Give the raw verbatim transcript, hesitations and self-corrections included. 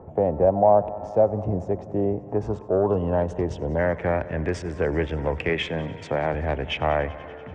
In Denmark, seventeen sixty. This is older than the United States of America, and this is the original location, so I had to try